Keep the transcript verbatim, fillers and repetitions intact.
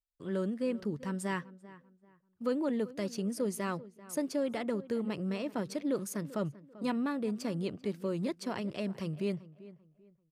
lớn game thủ tham gia. Với nguồn lực tài chính dồi dào, sân chơi đã đầu tư mạnh mẽ vào chất lượng sản phẩm nhằm mang đến trải nghiệm tuyệt vời nhất cho anh em thành viên.